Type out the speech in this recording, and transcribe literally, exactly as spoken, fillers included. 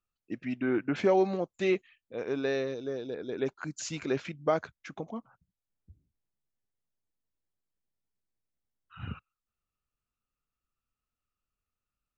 et puis de, de faire remonter euh, les, les, les, les critiques, les feedbacks, tu comprends?